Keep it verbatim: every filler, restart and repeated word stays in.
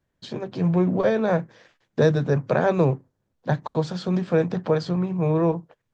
Es una que es muy buena desde temprano. Las cosas son diferentes por eso mismo, bro.